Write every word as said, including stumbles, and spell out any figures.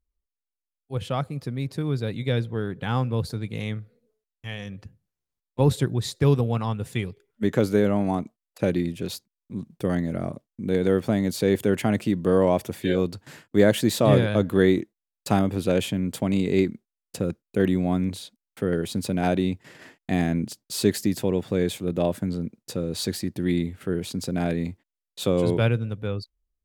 what's shocking to me too is that you guys were down most of the game, and Mostert was still the one on the field because they don't want Teddy just throwing it out. They they were playing it safe. They were trying to keep Burrow off the field. Yeah. We actually saw yeah. a great time of possession, twenty-eight to thirty-ones for Cincinnati, and sixty total plays for the Dolphins, and to sixty-three for Cincinnati. So which is better than the Bills.